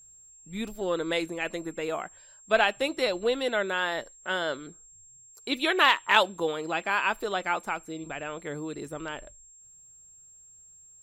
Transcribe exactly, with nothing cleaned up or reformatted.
beautiful and amazing. I think that they are. But I think that women are not, um, if you're not outgoing, like I, I feel like I'll talk to anybody. I don't care who it is. I'm not